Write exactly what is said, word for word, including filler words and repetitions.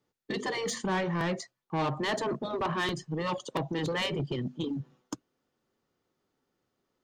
Uteringsfrijheid hâldt net in ûnbeheind rjocht op misledigjen yn.